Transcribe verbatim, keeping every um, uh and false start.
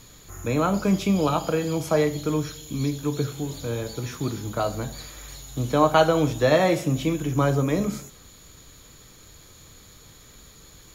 Bem lá no cantinho lá, para ele não sair aqui pelos, microperfu é, pelos furos, no caso, né? Então a cada uns dez centímetros mais ou menos,